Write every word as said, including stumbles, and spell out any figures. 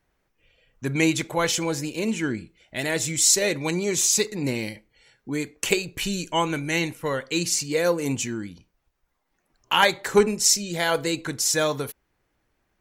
The major question was the injury. And as you said, when you're sitting there with K P on the mend for A C L injury, I couldn't see how they could sell the